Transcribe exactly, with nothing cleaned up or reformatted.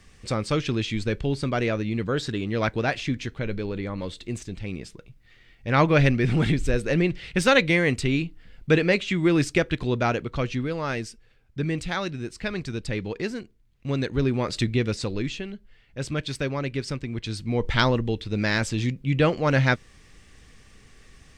on social issues, they pull somebody out of the university, and you're like, well, that shoots your credibility almost instantaneously. And I'll go ahead and be the one who says that. I mean, it's not a guarantee, but it makes you really skeptical about it because you realize the mentality that's coming to the table isn't one that really wants to give a solution as much as they want to give something which is more palatable to the masses. You, you don't want to have